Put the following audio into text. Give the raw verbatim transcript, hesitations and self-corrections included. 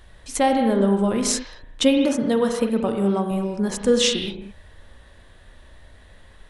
He said in a low voice, "Jane doesn't know a thing about your long illness, does she?"